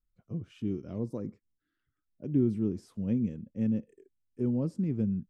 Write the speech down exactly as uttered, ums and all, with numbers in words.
Oh shoot, I was like, that dude was really swinging, and it it wasn't even